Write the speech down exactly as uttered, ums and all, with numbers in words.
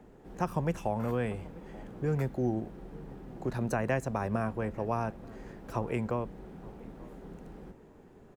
ถ้าเขาไม่ท้องนะเว้ยเรื่องนี้กูกูทำใจได้สบายมากเว้ยเพราะว่าเขาเองก็